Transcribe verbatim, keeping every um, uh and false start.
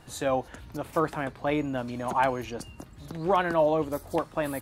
So the first time I played in them, you know, I was just running all over the court playing like